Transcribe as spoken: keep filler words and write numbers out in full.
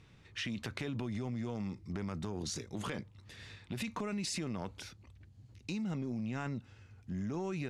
שיתקל בו יום יום במדור זה. ובכן, לפי כל הניסיונות, אם המעוניין לא